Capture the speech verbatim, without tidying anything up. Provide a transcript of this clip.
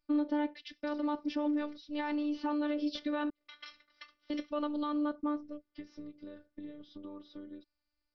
anlatarak küçük bir adım atmış olmuyor musun? Yani insanlara hiç güvenip bana bunu anlatmazdın. Kesinlikle biliyor musun, doğru söylüyorsun.